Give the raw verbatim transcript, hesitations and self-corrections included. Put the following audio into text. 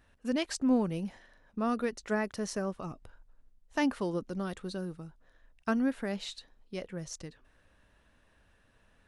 The next morning Margaret dragged herself up, thankful that the night was over, unrefreshed yet rested.